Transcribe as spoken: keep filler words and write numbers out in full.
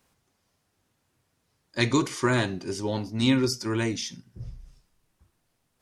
A good friend is one's nearest relation.